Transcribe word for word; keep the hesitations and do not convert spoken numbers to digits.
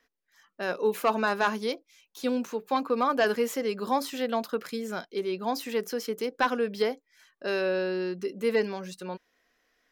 euh, aux formats variés, qui ont pour point commun d'adresser les grands sujets de l'entreprise et les grands sujets de société par le biais euh, d'événements, justement.